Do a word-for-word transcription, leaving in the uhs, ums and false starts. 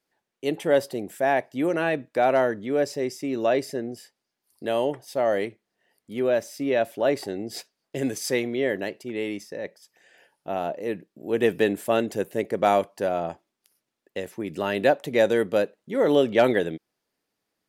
Interesting fact, you and I got our U S A C license, no, sorry, U S C F license in the same year, nineteen eighty-six. Uh, it would have been fun to think about uh, if we'd lined up together, but you were a little younger than me.